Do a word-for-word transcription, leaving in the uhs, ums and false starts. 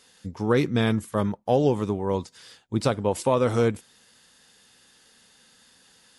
great men from all over the world. We talk about fatherhood,